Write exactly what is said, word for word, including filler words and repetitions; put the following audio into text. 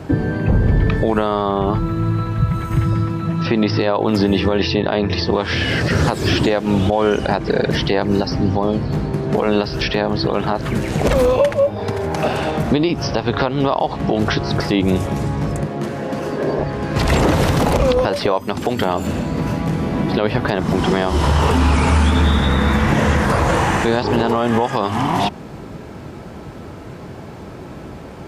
Oder finde ich es eher unsinnig, weil ich den eigentlich sogar hatte sterben wollen, hatte sterben lassen wollen, wollen lassen sterben sollen hatten. Mir nichts, dafür können wir auch Bogenschützen kriegen. Falls ich überhaupt noch Punkte habe. Ich glaube, ich habe keine Punkte mehr. Wie wär's mit der neuen Woche?